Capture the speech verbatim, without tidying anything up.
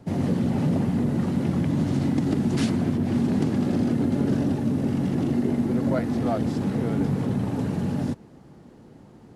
Bit of weight to like secure it.